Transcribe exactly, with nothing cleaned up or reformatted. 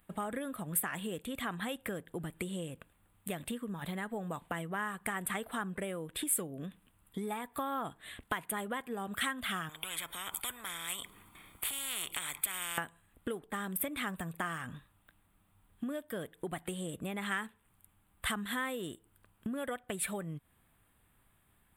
เฉพาะเรื่องของสาเหตุที่ทำให้เกิดอุบัติเหตุอย่างที่คุณหมอธนพงศ์บอกไปว่าการใช้ความเร็วที่สูงและก็ปัจจัยแวดล้อมข้างทางโดยเฉพาะต้นไม้ที่อาจจะปลูกตามเส้นทางต่างๆเมื่อเกิดอุบัติเหตุเนี่ยนะคะทำให้เมื่อรถไปชน